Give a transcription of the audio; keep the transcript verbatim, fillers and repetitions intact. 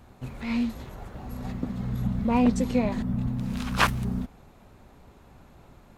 Bye. Bye, take care.